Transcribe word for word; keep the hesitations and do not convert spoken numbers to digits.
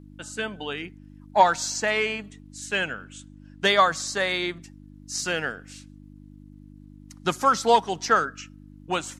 assembly are saved sinners. They are saved sinners. The first local church was